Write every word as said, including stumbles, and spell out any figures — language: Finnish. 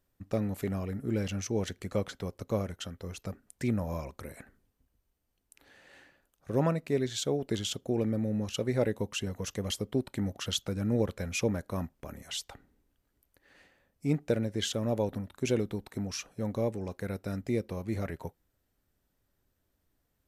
tangofinaalin yleisön suosikki kaksituhattakahdeksantoista Tino Ahlgren. Romanikielisissä uutisissa kuulemme muun muassa viharikoksia koskevasta tutkimuksesta ja nuorten somekampanjasta. Internetissä on avautunut kyselytutkimus, jonka avulla kerätään tietoa viharikoksista.